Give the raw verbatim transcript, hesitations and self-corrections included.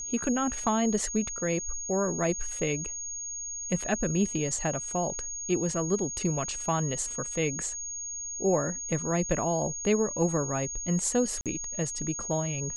he could not find a sweet grape or a ripe fig. If Epimetheus had a fault, it was a little too much fondness for figs. Or, if ripe at all, they were overripe and so sweet as to be cloying.